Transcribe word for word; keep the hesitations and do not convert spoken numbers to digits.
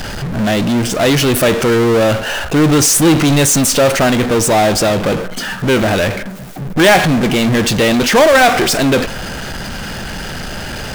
And I usually, I usually fight through uh, through the sleepiness and stuff, trying to get those lives out, but a bit of a headache. Reacting to the game here today, and the Toronto Raptors end up